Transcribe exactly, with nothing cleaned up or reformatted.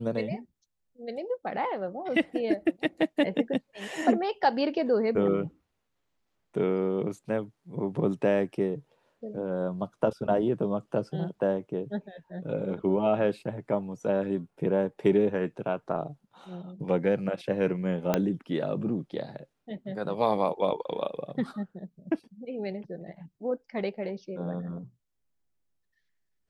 मैंने मैंने मैंने भी पढ़ा है बाबा उसकी, ऐसे कुछ नहीं है, पर मैं कबीर के दोहे भूल तो गई। तो उसने वो बोलता है कि अ, मक्ता सुनाइए, तो मक्ता हम्म। सुनाता है कि अ, हुआ है शह का मुसाहिब, फिरे फिरे है इतराता, हम्म। वगर न शहर में गालिब की आबरू क्या है। कहता वाह वाह वाह वाह वाह वाह। नहीं मैंने सुना है, बहुत खड़े खड़े शेर बना है। वाह।